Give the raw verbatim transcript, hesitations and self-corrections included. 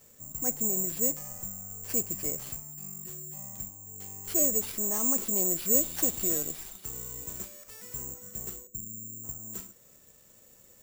makinemizi çekeceğiz. Çevresinden makinemizi çekiyoruz.